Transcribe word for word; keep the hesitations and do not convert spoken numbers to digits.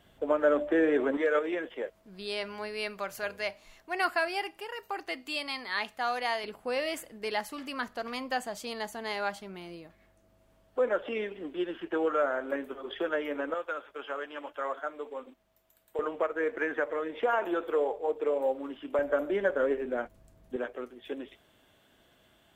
¿Cómo andan ustedes? Buen día a la audiencia. Bien, muy bien, por suerte. Bueno, Javier, ¿qué reporte tienen a esta hora del jueves de las últimas tormentas allí en la zona de Valle Medio? Bueno, sí, bien hiciste vos la, la introducción ahí en la nota. Nosotros ya veníamos trabajando con, con un parte de prensa provincial y otro otro municipal también a través de, la, de las protecciones